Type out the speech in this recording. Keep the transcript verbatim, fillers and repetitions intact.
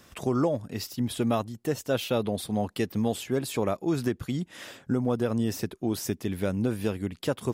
Trop lent, estime ce mardi Test Achat dans son enquête mensuelle sur la hausse des prix. Le mois dernier, cette hausse s'est élevée à neuf virgule quatre